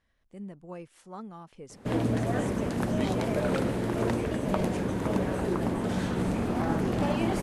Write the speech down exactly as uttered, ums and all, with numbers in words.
Then the boy flung off his clothes.